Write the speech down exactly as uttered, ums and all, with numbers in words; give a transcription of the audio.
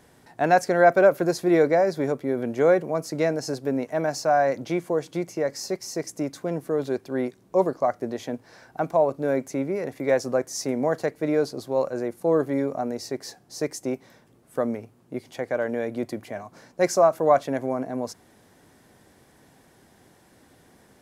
And that's going to wrap it up for this video, guys. We hope you have enjoyed. Once again, this has been the M S I GeForce G T X six sixty Twin Frozr three Overclocked Edition. I'm Paul with Newegg T V, and if you guys would like to see more tech videos as well as a full review on the six sixty from me, you can check out our Newegg YouTube channel. Thanks a lot for watching, everyone, and we'll see you.